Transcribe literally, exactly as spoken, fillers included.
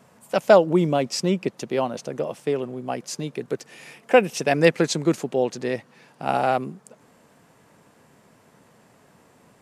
I felt we might sneak it, to be honest. I got a feeling we might sneak it. But credit to them, they played some good football today. Um,